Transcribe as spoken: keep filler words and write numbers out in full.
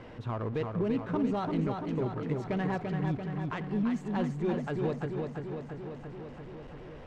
It's harder, but when it comes out in October, it's gonna have to be at least as good as what